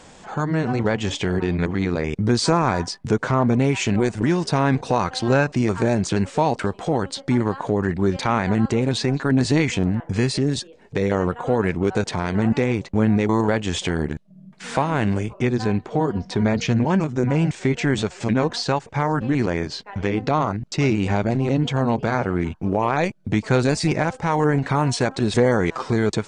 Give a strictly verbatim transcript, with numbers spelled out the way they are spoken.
permanently registered in the relay. Besides, the combination with real-time clocks let the events and fault reports be recorded with time and data synchronization. This is, they are recorded with the time and date when they were registered. Finally, it is important to mention one of the main features of Fanuc self-powered relays. They don't have any internal battery. Why? Because S E F powering concept is very clear to